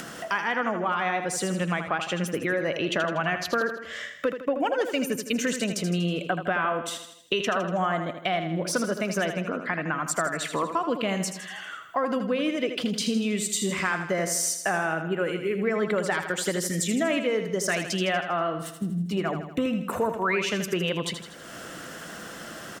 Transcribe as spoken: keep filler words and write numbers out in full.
I, I don't know why I've assumed in my questions that you're the H R one expert, but but one of the things that's interesting to me about H R one and some of the things that I think are kind of non-starters for Republicans are the way that it continues to have this, um, you know, it, it really goes after Citizens United, this idea of, you know, big corporations being able to